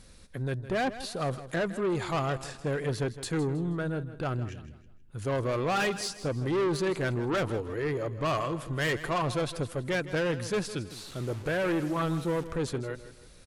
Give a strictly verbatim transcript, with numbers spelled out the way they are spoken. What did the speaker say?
In the depths of every heart there is a tomb and a dungeon. Though the lights, the music, and revelry above may cause us to forget their existence and the buried ones or prisoner,